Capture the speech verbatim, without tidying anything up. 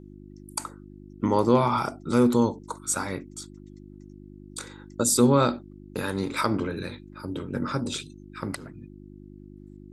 الموضوع لا يطاق ساعات. بس هو يعني الحمد لله، الحمد لله محدش ليه، الحمد لله.